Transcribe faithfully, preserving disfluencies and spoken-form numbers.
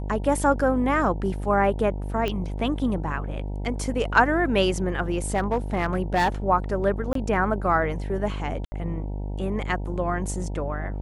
I guess I'll go now before I get frightened thinking about it." And to the utter amazement of the assembled family, Beth walked deliberately down the garden through the hedge and in at the Lawrences' door.